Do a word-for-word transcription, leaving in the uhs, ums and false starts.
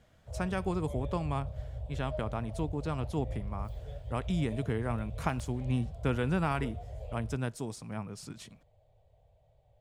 参加过这个活动吗？你想要表达你做过这样的作品吗？然后一眼就可以让人看出你的人在哪里，然后你正在做什么样的事情。